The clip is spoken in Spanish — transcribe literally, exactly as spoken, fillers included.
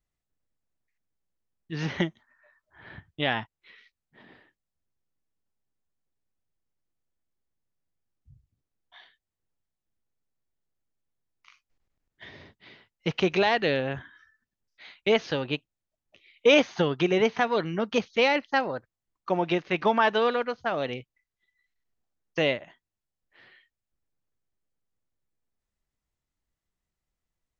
Yeah. Es que claro, eso, que eso, que le dé sabor, no que sea el sabor. Como que se coma todos los otros sabores. Sí,